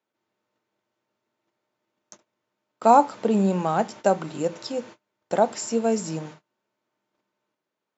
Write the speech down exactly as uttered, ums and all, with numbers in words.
как принимать таблетки траксивозин